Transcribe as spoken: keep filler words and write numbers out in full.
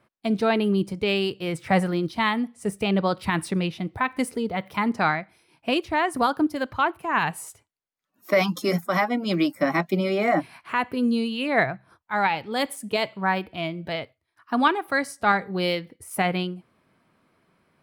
And joining me today is Tresaline Chan, Sustainable Transformation Practice Lead at Kantar. Hey, Tres, welcome to the podcast. Thank you for having me, Rika. Happy New Year. Happy New Year. All right, let's get right in. But I want to first start with setting